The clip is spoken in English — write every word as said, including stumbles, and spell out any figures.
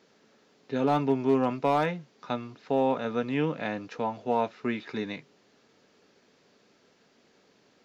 Jalan Bunga Rampai Camphor Avenue and Chung Hwa Free Clinic